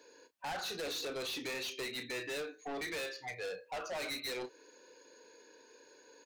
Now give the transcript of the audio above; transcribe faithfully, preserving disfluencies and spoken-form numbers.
هر چی داشته باشی بهش بگی بده، فوری بهت میده، حتی اگه گرون